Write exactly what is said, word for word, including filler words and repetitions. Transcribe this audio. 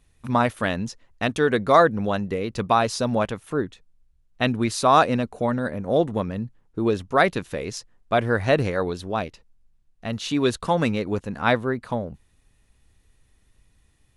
my friends entered a garden one day to buy somewhat of fruit, and we saw in a corner an old woman who was bright of face, but her head hair was white, and she was combing it with an ivory comb.